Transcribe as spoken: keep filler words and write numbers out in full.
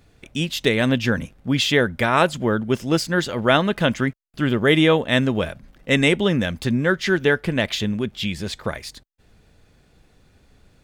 Each day on the journey, we share God's Word with listeners around the country through the radio and the web, enabling them to nurture their connection with Jesus Christ.